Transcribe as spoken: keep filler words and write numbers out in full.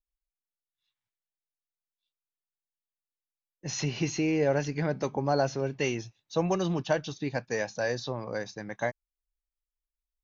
Sí, sí, ahora sí que me tocó mala suerte y son buenos muchachos, fíjate, hasta eso, este, me cae.